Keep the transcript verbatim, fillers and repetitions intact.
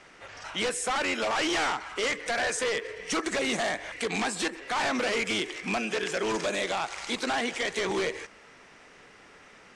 ये सारी लड़ाइयां एक तरह से जुट गई हैं कि मस्जिद कायम रहेगी, मंदिर जरूर बनेगा। इतना ही कहते हुए